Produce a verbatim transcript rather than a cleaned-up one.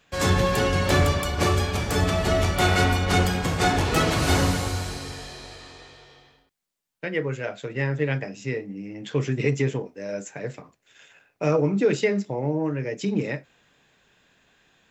张杰博士啊，首先非常感谢您抽时间接受我的采访。呃，我们就先从这个今年